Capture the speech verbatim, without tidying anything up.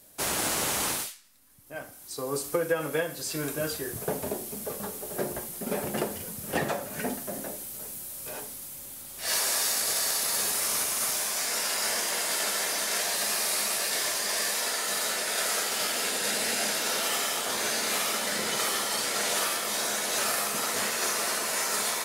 Yeah, so let's put it down the vent to see what it does here.